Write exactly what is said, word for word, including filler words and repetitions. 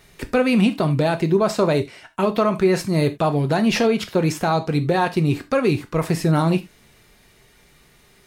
K prvým hitom Beaty Dubasovej autorom piesne je Pavol Danišovič, ktorý stál pri Beatiných prvých profesionálnych